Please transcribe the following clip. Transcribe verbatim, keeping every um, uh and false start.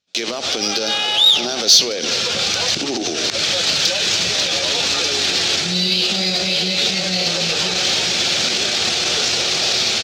Give up and, uh, and have a swim. Ooh.